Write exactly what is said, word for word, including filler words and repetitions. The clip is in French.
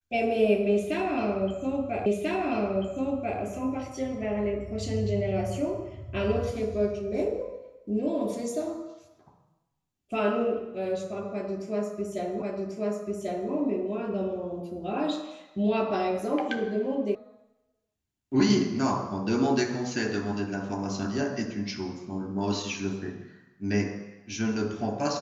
Et mais, mais ça, euh, sans, pa- mais ça euh, sans, pa- sans partir vers les prochaines générations, à notre époque même, nous, on fait ça. Enfin, nous, euh, je parle pas de toi spécialement, pas de toi spécialement, mais moi, dans mon entourage, moi, par exemple, je me demande des... Oui, non, bon, demander conseil, demander de l'information à l'I A est une chose. Bon, moi aussi, je le fais. Mais je ne prends pas